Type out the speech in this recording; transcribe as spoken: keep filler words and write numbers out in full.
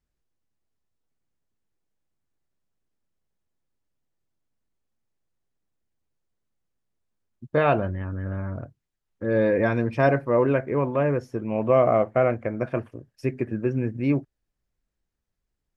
فعلا يعني انا آه، يعني مش عارف اقول لك ايه والله، بس الموضوع فعلا كان دخل في سكة البيزنس دي.